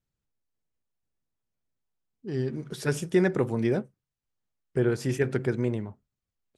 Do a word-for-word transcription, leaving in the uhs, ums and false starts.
Eh, o sea, sí tiene profundidad, pero sí es cierto que es mínimo.